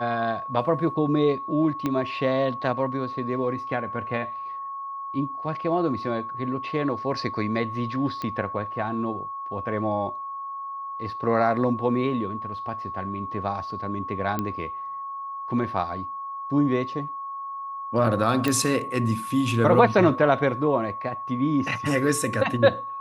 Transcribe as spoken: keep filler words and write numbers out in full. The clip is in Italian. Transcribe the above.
ma proprio come ultima scelta, proprio se devo rischiare, perché in qualche modo mi sembra che l'oceano, forse con i mezzi giusti, tra qualche anno potremo esplorarlo un po' meglio, mentre lo spazio è talmente vasto, talmente grande che come fai? Tu invece? Guarda, anche se è difficile Però questa proprio... non te la perdono, è cattivissimo. Eh, questo è cattivo.